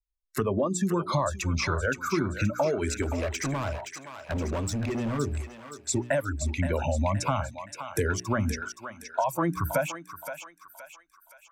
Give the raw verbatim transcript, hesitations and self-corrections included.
For the ones who work hard to ensure their crew can always go the extra mile, and the ones who get in early so everyone can go home on time, there's Grainger, offering professional